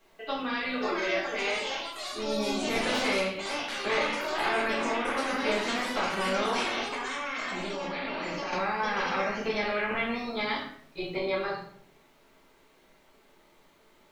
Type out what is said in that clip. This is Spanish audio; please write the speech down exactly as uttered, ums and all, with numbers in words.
Tomar y lo volveré a hacer. Y siento que pues, a lo mejor cuando fui al semáforo, digo, bueno, estaba, ahora sí que ya no era una niña y tenía más